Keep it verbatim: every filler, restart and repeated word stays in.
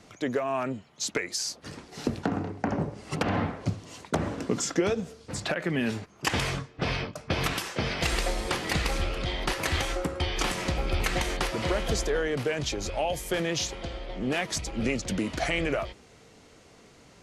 octagon space. Looks good. Let's tack them in. The breakfast area bench is all finished. Next needs to be painted up.